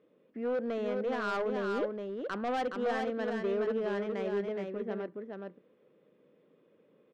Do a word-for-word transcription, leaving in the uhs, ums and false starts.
Pure నెయ్యి అండి, ఆవు నెయ్యి. ఆవు నెయ్యి అమ్మవారికి కానీ మనం దేవుడికి కానీ నైవేద్యం ఎప్పుడు సమర్పి సమర్పి